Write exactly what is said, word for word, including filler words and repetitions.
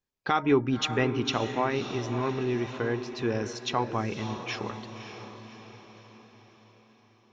Kabyo Beach Benti Chaupai is normally referred to as Chaupai in short.